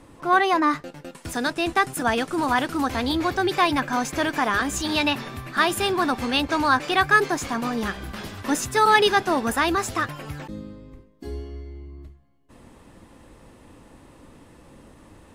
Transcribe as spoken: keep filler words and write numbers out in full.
ゴールよな。そのテンタッツは良くも悪くも他人事みたいな顔しとるから安心やね。敗戦後のコメントもあっけらかんとしたもんや。ご視聴ありがとうございました。